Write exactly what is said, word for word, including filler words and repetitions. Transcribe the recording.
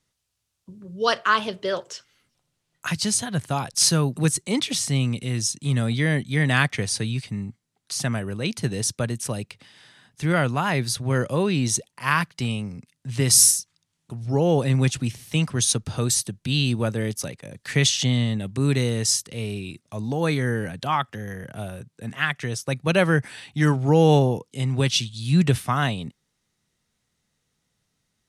what I have built. I just had a thought. So what's interesting is, you know, you're you're an actress, so you can semi-relate to this, but it's like through our lives, we're always acting this role in which we think we're supposed to be, whether it's like a Christian, a Buddhist, a a lawyer, a doctor, uh, an actress, like whatever your role in which you define.